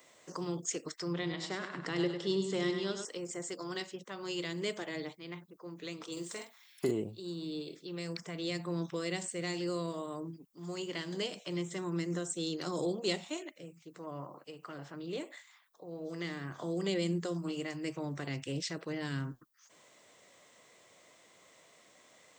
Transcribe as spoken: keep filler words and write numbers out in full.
como se acostumbran allá. Acá a los quince años eh, se hace como una fiesta muy grande para las nenas que cumplen quince. Sí. Y, y me gustaría como poder hacer algo muy grande en ese momento, sí, ¿no? O un viaje, eh, tipo eh, con la familia, o una, o un evento muy grande como para que ella pueda